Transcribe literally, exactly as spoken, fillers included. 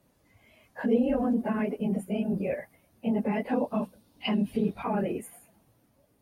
Cleon died in the same year, in the Battle of Amphipolis.